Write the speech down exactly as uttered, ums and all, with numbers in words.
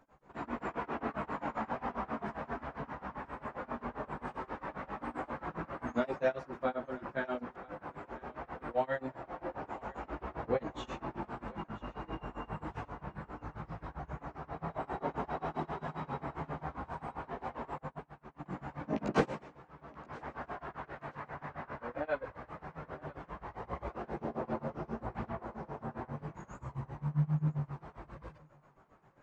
nine thousand five hundred pound Warren winch. There you have it.